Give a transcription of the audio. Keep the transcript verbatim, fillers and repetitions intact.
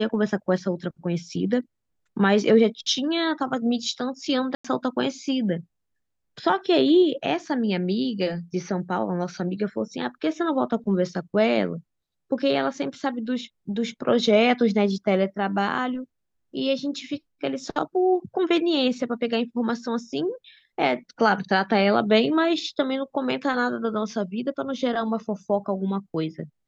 a conversar com essa outra conhecida, mas eu já tinha, tava me distanciando dessa outra conhecida. Só que aí, essa minha amiga de São Paulo, a nossa amiga, falou assim: ah, por que você não volta a conversar com ela? Porque ela sempre sabe dos, dos projetos, né, de teletrabalho, e a gente fica ali só por conveniência, para pegar informação assim. É, claro, trata ela bem, mas também não comenta nada da nossa vida para não gerar uma fofoca, alguma coisa.